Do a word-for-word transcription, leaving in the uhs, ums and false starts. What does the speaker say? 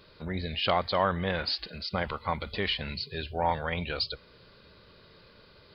The reason shots are missed in sniper competitions is wrong range estimation.